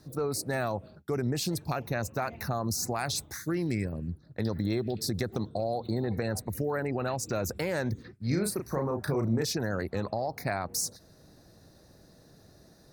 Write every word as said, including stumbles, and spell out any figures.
those now. Go to missionspodcast.com slash premium, and you'll be able to get them all in advance before anyone else does. And use the promo code missionary in all caps.